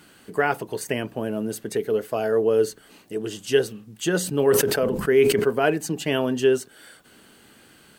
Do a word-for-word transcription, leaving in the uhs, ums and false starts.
graphical standpoint on this particular fire was it was just just north of Tuttle Creek. It provided some challenges.